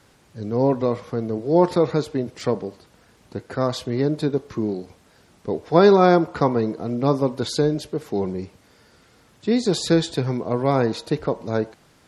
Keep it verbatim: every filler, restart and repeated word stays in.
in order, when the water has been troubled, to cast me into the pool. But while I am coming, another descends before me. Jesus says to him, Arise, take up thy